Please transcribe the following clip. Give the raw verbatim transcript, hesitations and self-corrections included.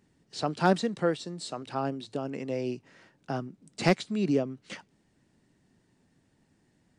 sometimes in person, sometimes done in a um, text medium.